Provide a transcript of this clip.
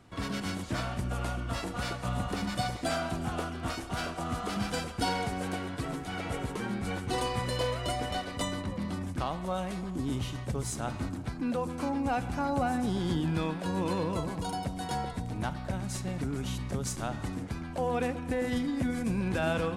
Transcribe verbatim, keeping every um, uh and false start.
かわいい人さ、どこがかわいいの。泣かせる人さ、惚れているんだろう。